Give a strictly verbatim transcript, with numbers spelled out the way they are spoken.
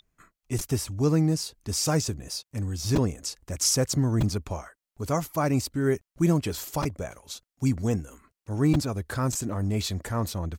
It's this willingness, decisiveness, and resilience that sets Marines apart. With our fighting spirit, we don't just fight battles, we win them. Marines are the constant our nation counts on to